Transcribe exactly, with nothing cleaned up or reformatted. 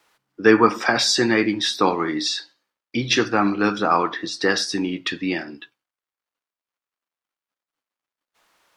They were fascinating stories; each of them lived out his destiny to the end.